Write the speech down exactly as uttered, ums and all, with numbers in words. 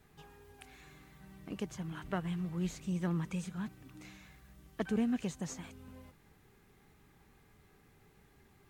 Què et sembla? Bevem whisky del mateix got? Aturem aquesta set.